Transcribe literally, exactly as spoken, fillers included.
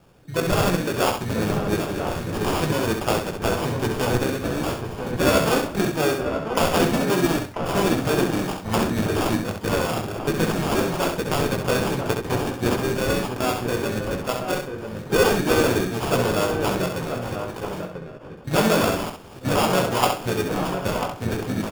The nun in the document is